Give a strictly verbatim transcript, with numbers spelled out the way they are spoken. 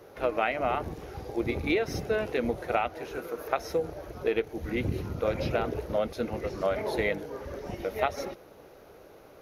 Weimar, wo die erste demokratische Verfassung der Republik Deutschland neunzehnhundertneunzehn verfasst